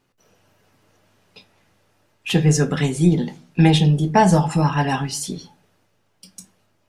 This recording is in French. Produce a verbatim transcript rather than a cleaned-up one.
Je vais au Brésil, mais je ne dis pas au revoir à la Russie.